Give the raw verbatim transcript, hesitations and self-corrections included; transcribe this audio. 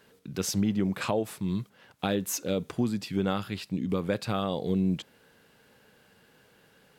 das Medium kaufen als äh, positive Nachrichten über Wetter und